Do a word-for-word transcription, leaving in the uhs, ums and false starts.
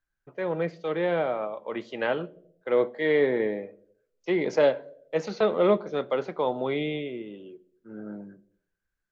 de una historia original, creo que sí, o sea, eso es algo que se me parece como muy, mm,